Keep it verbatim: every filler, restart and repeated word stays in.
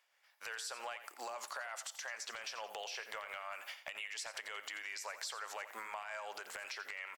there's some, like, Lovecraft trans-dimensional bullshit going on, and you just have to go do these, like, sort of, like, mild adventure game